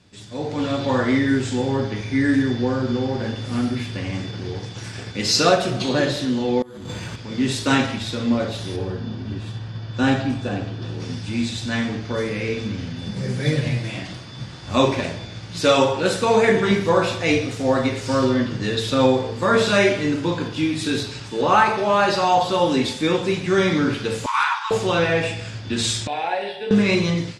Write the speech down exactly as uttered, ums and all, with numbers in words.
Just open up our ears, Lord, to hear your word, Lord, and to understand it, Lord. It's such a blessing, Lord. We just thank you so much, Lord. We just thank you, thank you, Lord. In Jesus' name we pray, amen. Amen. Amen. Okay, so let's go ahead and read verse eight before I get further into this. So verse eight in the book of Jude says, likewise also these filthy dreamers defile the flesh, despise dominion,